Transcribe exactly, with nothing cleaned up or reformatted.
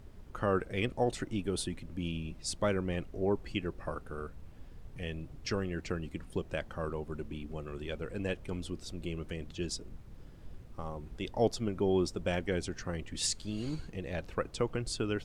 card and alter ego, so you could be Spider-Man or Peter Parker. And during your turn, you could flip that card over to be one or the other. And that comes with some game advantages. Um, the ultimate goal is the bad guys are trying to scheme and add threat tokens to their